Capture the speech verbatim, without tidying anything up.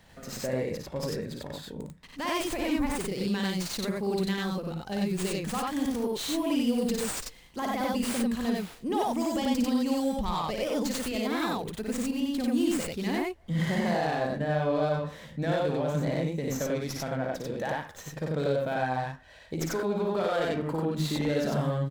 to stay as positive as possible. That is pretty impressive that you managed to record an album over Zoom, because I kind of thought surely you'll just, like there'll be some kind of, not rule bending on your part, but it'll just be allowed because we need your music, you know? Yeah, no, well, no, there wasn't anything, so we just kind of had to adapt. A couple of, uh, it's cool, we've all got like recording studios at home,